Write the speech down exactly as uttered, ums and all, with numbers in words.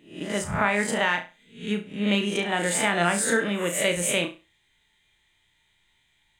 because prior to that, you, you maybe didn't understand, and I certainly would say the same.